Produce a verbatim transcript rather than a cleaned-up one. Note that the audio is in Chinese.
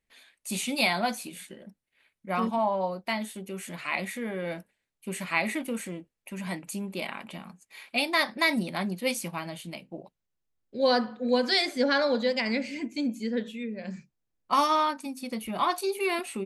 几十年了，其实，然对，后但是就是还是就是还是就是就是很经典啊，这样子。哎，那那你呢？你最喜欢的是哪部？我我最喜欢的，我觉得感觉是《进击的巨人》。哦，进击的巨人，哦，进击的巨人属于